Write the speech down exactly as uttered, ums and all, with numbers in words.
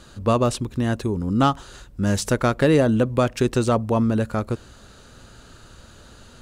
ባባስ ምክንያት ይሆኑና መስተካከል ያለባቸው የተዛቡ አመለካከት